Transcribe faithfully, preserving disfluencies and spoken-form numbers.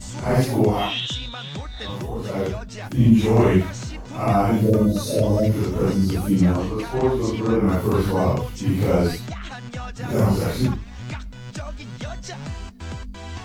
high school. I enjoyed. Uh, and then I like the presence of females. But sports was really my first love because that was actually